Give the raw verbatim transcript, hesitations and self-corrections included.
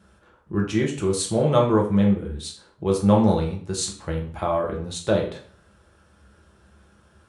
reduced to a small number of members, was nominally the supreme power in the state.